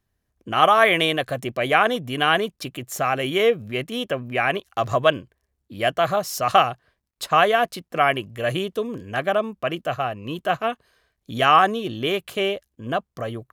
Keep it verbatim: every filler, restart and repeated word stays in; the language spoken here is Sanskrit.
नारायणेन कतिपयानि दिनानि चिकित्सालये व्यतीतव्यानि अभवन्, यतः सः छायाचित्राणि ग्रहीतुं नगरं परितः नीतः, यानि लेखे न प्रयुक्तानि।